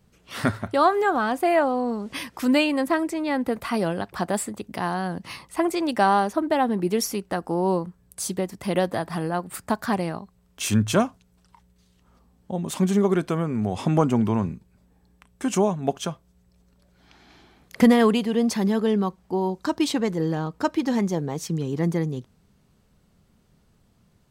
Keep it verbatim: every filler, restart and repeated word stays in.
염려 마세요. 군에 있는 상진이한테 다 연락 받았으니까 상진이가 선배라면 믿을 수 있다고 집에도 데려다 달라고 부탁하래요. 진짜? 어, 뭐 상진이가 그랬다면 뭐 한 번 정도는 꽤 좋아, 먹자. 그날 우리 둘은 저녁을 먹고 커피숍에 들러 커피도 한 잔 마시며 이런저런 얘기.